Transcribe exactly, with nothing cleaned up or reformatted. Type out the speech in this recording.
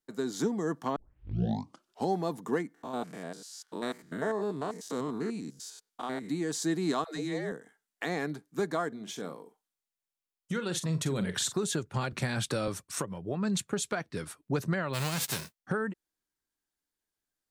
The Zoomer Pod, home of great podcasts like Marilyn Manson Leads, Idea City on the Air, and The Garden Show. You're listening to an exclusive podcast of From a Woman's Perspective with Marilyn Weston. Heard